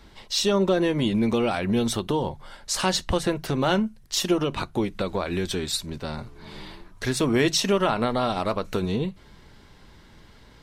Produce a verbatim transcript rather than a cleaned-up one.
C형 간염이 있는 걸 알면서도 사십 퍼센트만 치료를 받고 있다고 알려져 있습니다. 그래서 왜 치료를 안 하나 알아봤더니